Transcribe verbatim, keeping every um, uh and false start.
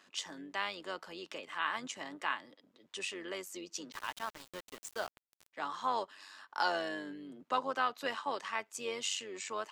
承担一个可以给他安全感，就是类似于警察这样的一个角色。然后嗯，包括到最后他揭示说他